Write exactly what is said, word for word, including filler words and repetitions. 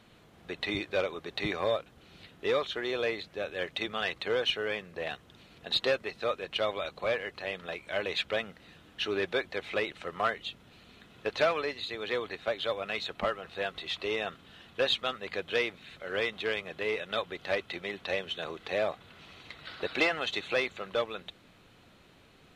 be too, that it would be too hot. They also realised that there are too many tourists around then. Instead, they thought they'd travel at a quieter time like early spring, so they booked their flight for March. The travel agency was able to fix up a nice apartment for them to stay in. This meant they could drive around during the day and not be tied to meal times in a hotel. The plane was to fly from Dublin